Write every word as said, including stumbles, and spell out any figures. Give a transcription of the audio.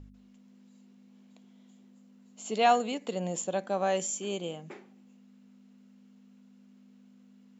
сериал ветреный сороковая серия